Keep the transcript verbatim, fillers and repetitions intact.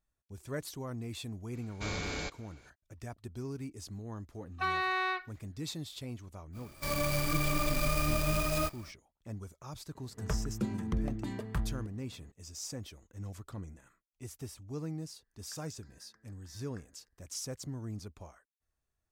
With threats to our nation waiting around every corner, adaptability is more important than ever. When conditions change without notice, is crucial. And with obstacles consistently impending, determination is essential in overcoming them. It's this willingness, decisiveness, and resilience that sets Marines apart.